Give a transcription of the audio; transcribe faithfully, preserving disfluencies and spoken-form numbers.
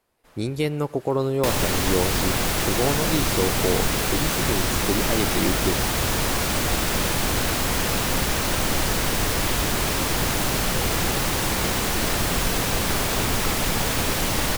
人間の心の弱さに利用し、都合のいい証拠を次々に作り上げてゆく。